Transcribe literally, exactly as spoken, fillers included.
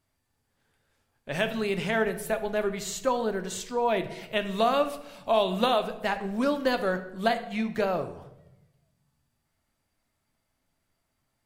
A heavenly inheritance that will never be stolen or destroyed. And love, oh, love that will never let you go.